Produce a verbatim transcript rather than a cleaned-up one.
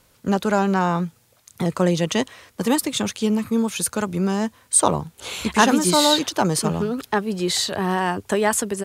naturalna kolej rzeczy. Natomiast te książki jednak mimo wszystko robimy solo. I piszemy solo i czytamy solo. Mhm. A widzisz, to ja sobie